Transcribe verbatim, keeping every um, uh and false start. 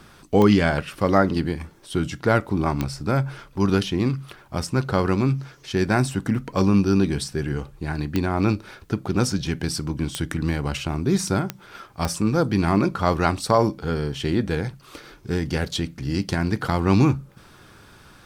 o yer falan gibi sözcükler kullanması da burada şeyin aslında kavramın şeyden sökülüp alındığını gösteriyor. Yani binanın tıpkı nasıl cephesi bugün sökülmeye başlandıysa aslında binanın kavramsal e, şeyi de e, gerçekliği, kendi kavramı